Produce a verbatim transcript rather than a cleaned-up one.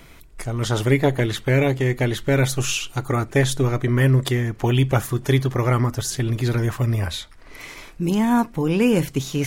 Καλώς σας βρήκα, καλησπέρα και καλησπέρα στους ακροατές του αγαπημένου και πολύπαθου τρίτου προγράμματος της ελληνικής ραδιοφωνίας. Μια πολύ ευτυχής